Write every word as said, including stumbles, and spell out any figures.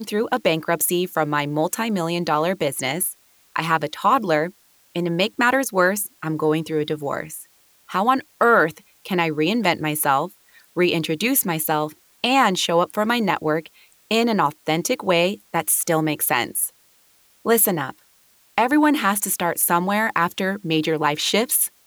through a bankruptcy from my multi-million dollar business. I have a toddler, and to make matters worse, I'm going through a divorce. How on earth can I reinvent myself, reintroduce myself, and show up for my network in an authentic way that still makes sense? Listen up. Everyone has to start somewhere after major life shifts,